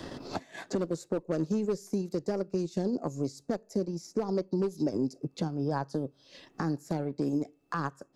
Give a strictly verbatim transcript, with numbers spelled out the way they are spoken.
Tinubu spoke when he received a delegation of respected Islamic movement, Jamiatul Ansarudeen, at